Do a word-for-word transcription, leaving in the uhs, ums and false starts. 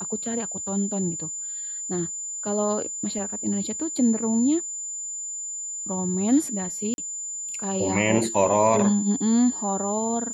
aku cari, aku tonton gitu. Nah, kalau masyarakat Indonesia tuh cenderungnya romance gak sih? Kayak romance, horor, mm, horor,